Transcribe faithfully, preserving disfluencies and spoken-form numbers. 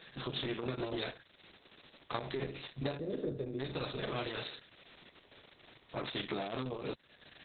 conseguir una novia, aunque ya tienes pretendientes, hay varias. Así, claro.